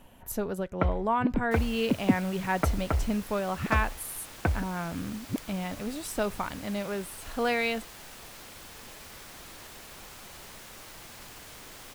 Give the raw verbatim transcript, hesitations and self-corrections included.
So it was like a little lawn party, and we had to make tinfoil hats, um, and it was just so fun, and it was hilarious.